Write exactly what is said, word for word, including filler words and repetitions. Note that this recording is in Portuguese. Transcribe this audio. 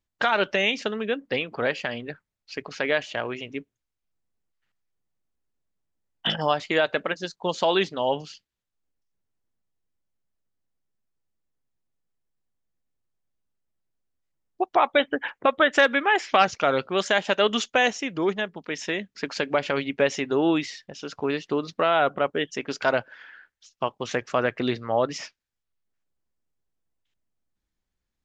Cara, tem, se eu não me engano, tem o Crash ainda. Você consegue achar hoje em dia. Eu acho que até para esses consoles novos. Pô, Pra P C, pra P C é bem mais fácil, cara. Que você acha até o dos P S dois, né, pro P C. Você consegue baixar os de P S dois, essas coisas todas pra, pra P C, que os caras só conseguem fazer aqueles mods.